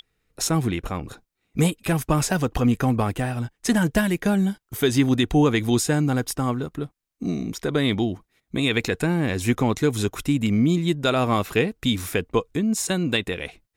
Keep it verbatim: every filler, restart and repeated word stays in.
sans vous les prendre. Mais quand vous pensez à votre premier compte bancaire, tu sais, dans le temps à l'école, là, vous faisiez vos dépôts avec vos cents dans la petite enveloppe. Là. Hum, c'était bien beau. Mais avec le temps, ce vieux compte-là vous a coûté des milliers de dollars en frais, puis vous ne faites pas une scène d'intérêt.